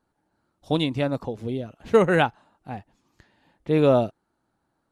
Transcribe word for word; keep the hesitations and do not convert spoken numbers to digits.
红景天的口服液了，是不是啊？哎，这个